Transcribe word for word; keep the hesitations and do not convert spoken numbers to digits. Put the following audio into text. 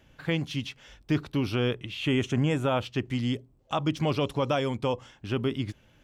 zachęcić tych, którzy się jeszcze nie zaszczepili, a być może odkładają to, żeby ich